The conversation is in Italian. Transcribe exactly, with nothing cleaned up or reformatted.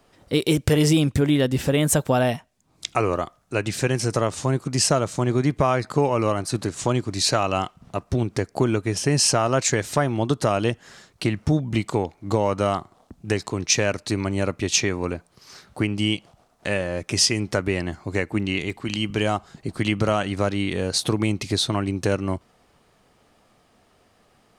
E, e per esempio lì la differenza qual è? Allora, la differenza tra fonico di sala e fonico di palco, allora innanzitutto il fonico di sala appunto è quello che sta in sala, cioè fa in modo tale che il pubblico goda del concerto in maniera piacevole, quindi eh, che senta bene, ok? Quindi equilibra, equilibra i vari eh, strumenti che sono all'interno